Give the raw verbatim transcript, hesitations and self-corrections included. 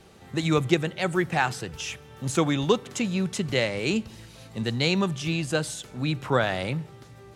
that you have given every passage. And so we look to you today. In the name of Jesus, we pray.